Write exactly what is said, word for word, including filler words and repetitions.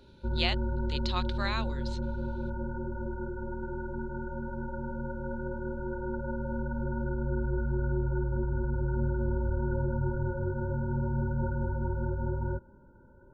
Yet, they talked for hours.